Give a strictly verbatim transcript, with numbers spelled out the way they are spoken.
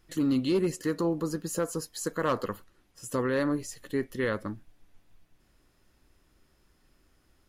Нигерии следовало бы записаться в список ораторов, составляемый секретариатом.